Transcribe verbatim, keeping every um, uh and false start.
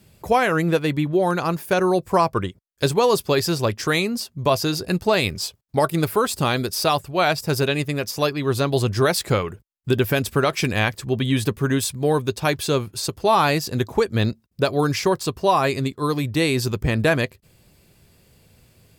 requiring that they be worn on federal property, as well as places like trains, buses, and planes, marking the first time that Southwest has had anything that slightly resembles a dress code. The Defense Production Act will be used to produce more of the types of supplies and equipment that were in short supply in the early days of the pandemic.